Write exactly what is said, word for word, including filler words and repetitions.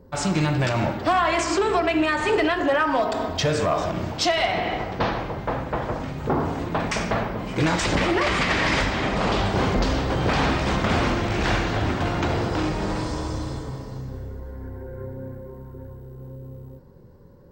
Ասին գնանք նրա մոտ։ Հա, ես ուզում եմ, որ մենք միասին գնանք նրա մոտ։ Չես վախենում։ Չէ։ Գնանք։ Գնանք։